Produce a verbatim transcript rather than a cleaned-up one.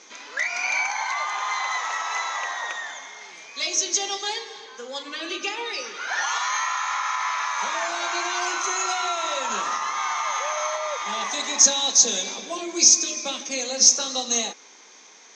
Ladies and gentlemen, the one and only Gary. Hello, everyone, now I think it's our turn. Why don't we step back here? Let's stand on there.